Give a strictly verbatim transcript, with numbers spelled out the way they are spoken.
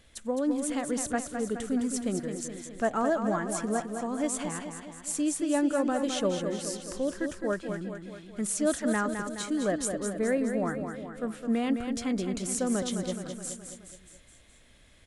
rolling his hat respectfully between his fingers, but all at once he let fall his hat, seized the young girl by the shoulders, pulled her toward him, and sealed her mouth with two lips that were very warm, for a man pretending to so much indifference.